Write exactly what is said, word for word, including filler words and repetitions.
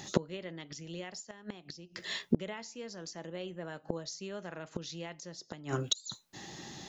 Pogueren exiliar-se a Mèxic gràcies al servei d'evacuació de refugiats espanyols.